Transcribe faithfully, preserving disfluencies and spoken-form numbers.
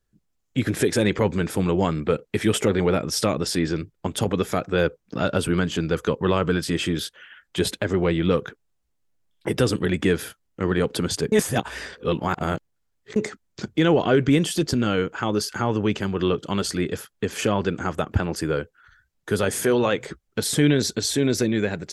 you can fix any problem in Formula One, but if you're struggling with that at the start of the season, on top of the fact that, as we mentioned, they've got reliability issues just everywhere you look, it doesn't really give a really optimistic. Yeah. I think, you know what, I would be interested to know how this how the weekend would have looked, honestly, if if Charles didn't have that penalty, though, because I feel like as soon as as soon as they knew they had the